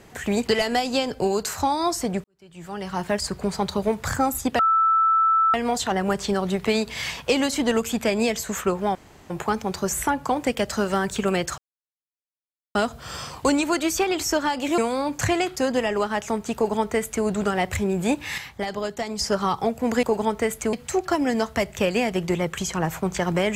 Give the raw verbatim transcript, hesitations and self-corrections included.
pluie. De la Mayenne aux Hauts-de-France et du côté du vent, les rafales se concentreront principalement sur la moitié nord du pays et le sud de l'Occitanie. Elles souffleront en pointe entre cinquante et quatre-vingts kilomètres heure. Au niveau du ciel, il sera gris, très laiteux de la Loire-Atlantique au Grand Est et au Doubs dans l'après-midi. La Bretagne sera encombrée au Grand Est et au tout comme le Nord-Pas-de-Calais avec de la pluie sur la frontière belge.